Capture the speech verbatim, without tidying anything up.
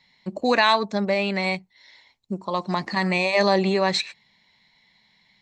Um curau também, né? Eu coloco uma canela ali, eu acho que